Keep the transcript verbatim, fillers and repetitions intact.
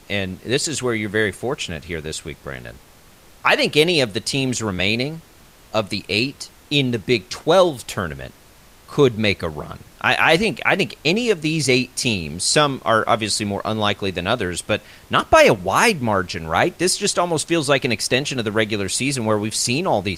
and this is where you're very fortunate here this week, Brandon. I think any of the teams remaining of the eight in the Big twelve tournament could make a run. I, I think I think any of these eight teams, some are obviously more unlikely than others, but not by a wide margin, right? This just almost feels like an extension of the regular season where we've seen all these